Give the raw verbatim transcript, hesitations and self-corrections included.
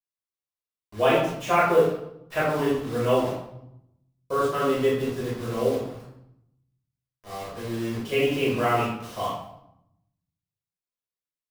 White chocolate peppermint granola. First time they dipped into the granola. Uh, and then candy cane brownie puff.